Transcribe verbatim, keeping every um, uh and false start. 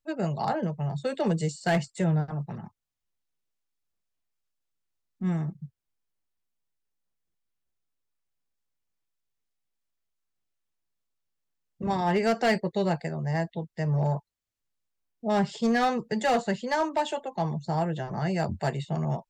部分があるのかな？それとも実際必要なのかな？うん。まあ、ありがたいことだけどね、とっても。まあ、避難、じゃあさ、避難場所とかもさ、あるじゃない？やっぱりその、